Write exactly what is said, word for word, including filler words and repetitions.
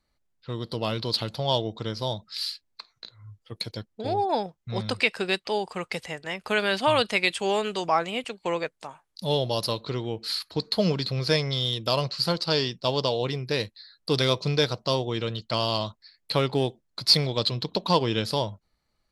그리고 또 말도 잘 통하고 그래서 그렇게 됐고. 오, 음, 어떻게 그게 또 그렇게 되네? 그러면 음. 서로 되게 조언도 많이 해주고 그러겠다. 어, 맞아. 그리고 보통 우리 동생이 나랑 두 살 차이 나보다 어린데 또 내가 군대 갔다 오고 이러니까 결국 그 친구가 좀 똑똑하고 이래서